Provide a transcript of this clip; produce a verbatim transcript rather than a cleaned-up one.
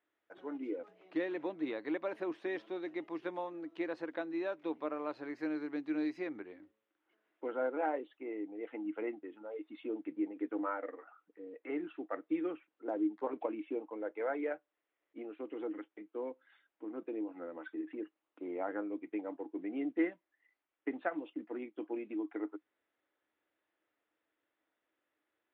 Buen día. ¿Qué le, buen día. ¿Qué le parece a usted esto de que Puigdemont quiera ser candidato para las elecciones del veintiuno de diciembre? Pues la verdad es que me deja indiferente. Es una decisión que tiene que tomar eh, él, su partido, la eventual coalición con la que vaya, y nosotros al respecto pues no tenemos nada más que decir. Que hagan lo que tengan por conveniente. Pensamos que el proyecto político que representa